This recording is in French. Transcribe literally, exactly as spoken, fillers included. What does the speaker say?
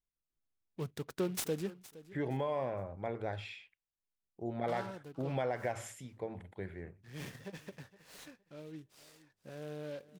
Autochtone, c'est-à-dire? Purement malgache ou, Ah, malag ou d'accord. malagasy, comme vous préférez. Ah oui. Euh,